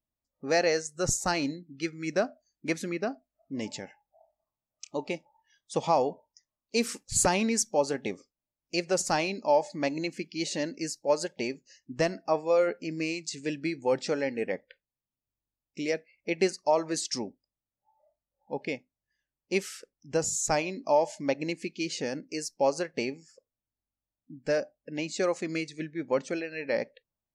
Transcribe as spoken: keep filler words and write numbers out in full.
whereas the sign give me the gives me the nature. Okay, so how? If sign is positive, if the sign of magnification is positive, then our image will be virtual and erect. Clear? It is always true. Okay, if the sign of magnification is positive, the nature of image will be virtual and erect.